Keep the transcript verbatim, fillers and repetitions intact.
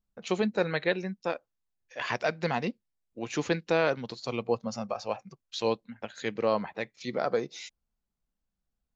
هتشوف انت المجال اللي انت هتقدم عليه، وتشوف انت المتطلبات مثلا بقى، سواء محتاج كورسات، محتاج خبره، محتاج في بقى بقى إيه.